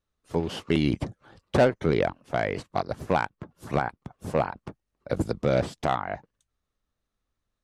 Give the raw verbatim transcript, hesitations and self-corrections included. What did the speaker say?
full speed, totally unfazed by the flap, flap, flap of the burst tire.